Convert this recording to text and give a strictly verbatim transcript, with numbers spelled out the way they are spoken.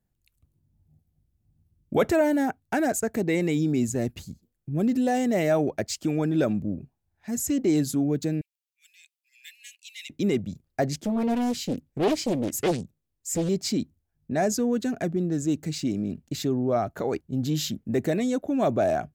Wata rana ana tsaka da yanayi mai zafi, wani dila yana yawo a cikin wani lambu, har sai da ya zo wajen wani nunannen inabi a jikin wani reshe, reshe mai tsayi. Sai ya ce, na zo wajen abin da zai kashe min ƙishirwa kawai, in ji shi. Daga nan ya koma baya.